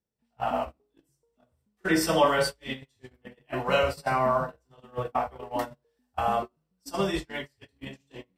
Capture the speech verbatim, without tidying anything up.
Uh, it's a pretty similar recipe to make an amaretto sour. It's another really popular one. Um, some of these drinks get to be interesting